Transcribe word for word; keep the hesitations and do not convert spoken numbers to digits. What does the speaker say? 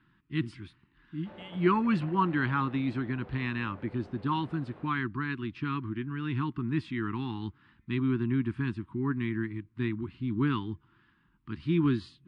It's you always wonder how these are going to pan out because the Dolphins acquired Bradley Chubb, who didn't really help them this year at all. Maybe with a new defensive coordinator, it, they he will. But he was